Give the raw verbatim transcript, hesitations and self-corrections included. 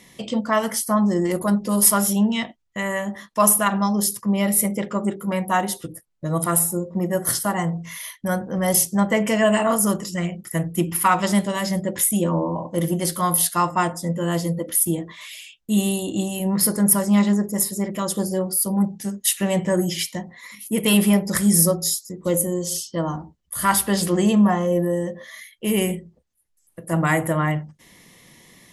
Aqui um bocado a questão de eu, quando estou sozinha, eh, posso dar-me ao luxo de comer sem ter que ouvir comentários, porque eu não faço comida de restaurante, Não- mas não tenho que agradar aos outros, né? Portanto, tipo, favas nem toda a gente aprecia, ou ervilhas com ovos escalfados nem toda a gente aprecia. E, e uma pessoa estando sozinha, às vezes apetece fazer aquelas coisas, eu sou muito experimentalista e até invento risotos de coisas, sei lá, de raspas de lima e de. E, também, também.